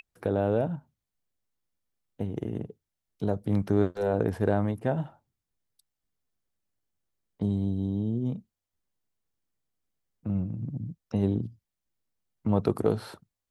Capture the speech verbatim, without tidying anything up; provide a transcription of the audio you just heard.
escalada, eh, la pintura de cerámica y mm, el motocross.